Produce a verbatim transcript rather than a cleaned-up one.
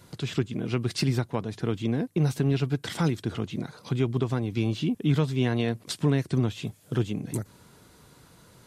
wartość rodziny, żeby chcieli zakładać te rodziny i następnie, żeby trwali w tych rodzinach. Chodzi o budowanie więzi i rozwijanie wspólnej aktywności rodzinnej.